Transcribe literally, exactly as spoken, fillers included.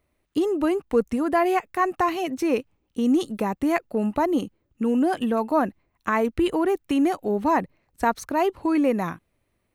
ᱤᱧ ᱵᱟᱹᱧ ᱯᱟᱹᱛᱭᱟᱹᱣ ᱫᱟᱲᱮᱭᱟᱜ ᱠᱟᱱ ᱛᱟᱦᱮᱸᱜ ᱡᱮ ᱤᱧᱤᱡ ᱜᱟᱛᱮᱭᱟᱜ ᱠᱳᱢᱯᱟᱱᱤ ᱱᱩᱱᱟᱹᱜ ᱞᱚᱜᱚᱱ ᱟᱭ ᱯᱤ ᱳ ᱨᱮ ᱛᱤᱱᱟᱹᱜ ᱳᱵᱷᱟᱨ ᱥᱟᱵᱽᱥᱠᱨᱟᱭᱤᱵ ᱦᱩᱭ ᱞᱮᱱᱟ ᱾